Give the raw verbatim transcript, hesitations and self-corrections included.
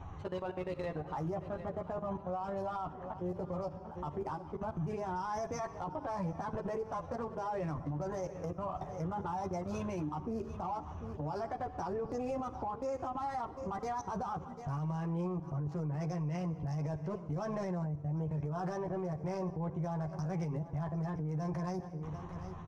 සදේවල් මේ දෙකේ නේද? අයියස්සත් කතාවම වාරලා ඒක කර අපි අන්තිමදී ආයතයක් අපට හිතන්න බැරි තත්ත්වයට උදා වෙනවා. මොකද ඒක එම ණය ගැනීමෙන් අපි තවත් වලකට තල්ලු කිරීමක් කොටේ තමයි මගේ අදහස. සාමාන්‍යයෙන් මිනිස්සු ණය ගන්න නැහැ. ණය ගත්තොත් ඉවන්න වෙනවා. දැන් මේක ගෙවා ගන්න ක්‍රමයක් නැහැ. කෝටි ගාණක් අරගෙන එහාට මෙහාට වේදම් කරයි.